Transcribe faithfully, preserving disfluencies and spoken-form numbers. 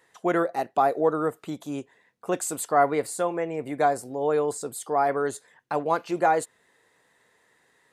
Twitter at By Order of Peaky. Click subscribe. We have so many of you guys loyal subscribers. I want you guys